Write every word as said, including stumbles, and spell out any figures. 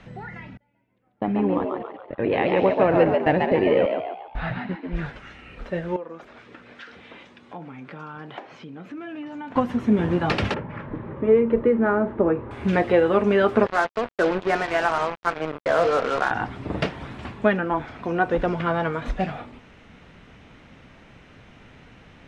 También bueno. Pero ya, ya voy a acabar de editar este video. Ay, Dios mío, se ve borroso. Oh my god, si no se me olvida una cosa, se me olvida. Miren qué tiznada estoy. Me quedé dormida otro rato, según ya me había lavado también, me quedo dorada. Bueno, no, con una toallita mojada nada más, pero